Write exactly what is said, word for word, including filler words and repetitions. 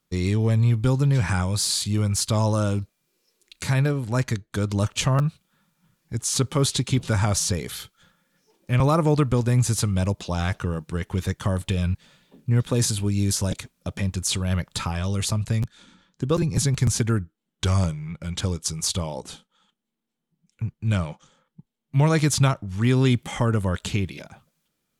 when you build a new house, you install a kind of like a good luck charm. It's supposed to keep the house safe. In a lot of older buildings, it's a metal plaque or a brick with it carved in. Newer places will use like a painted ceramic tile or something. The building isn't considered done until it's installed. No, more like it's not really part of Arcadia.